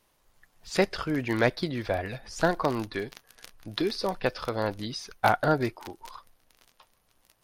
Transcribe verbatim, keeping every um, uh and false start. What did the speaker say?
sept rue du Maquis du Val, cinquante-deux, deux cent quatre-vingt-dix à Humbécourt